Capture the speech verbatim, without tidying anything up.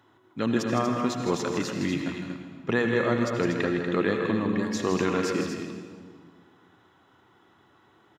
donde estaban su esposa y su hija, previo a la histórica victoria de Colombia sobre Brasil.